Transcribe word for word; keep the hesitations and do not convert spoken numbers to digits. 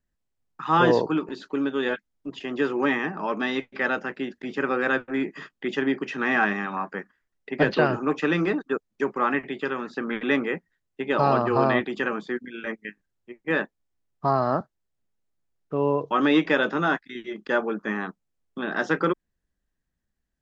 हाँ, तो school school में तो यार चेंजेस हुए हैं, और मैं ये कह रहा था कि टीचर वगैरह भी टीचर भी कुछ नए आए हैं वहाँ पे। ठीक है, तो अच्छा। हम लोग चलेंगे, जो जो पुराने टीचर हैं उनसे मिल लेंगे, ठीक है, और हाँ जो नए हाँ टीचर हैं उनसे भी मिल लेंगे, ठीक है। हाँ। तो और मैं ये कह रहा था ना कि क्या बोलते हैं, ऐसा करो,